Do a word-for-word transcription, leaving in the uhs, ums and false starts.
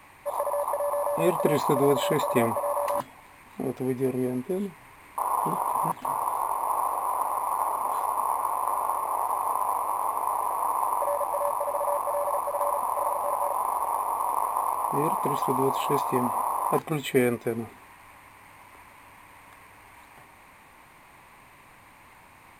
эр триста двадцать шесть эм. Вот выдергиваю антенну. эр триста двадцать шесть эм. Отключаю антенну.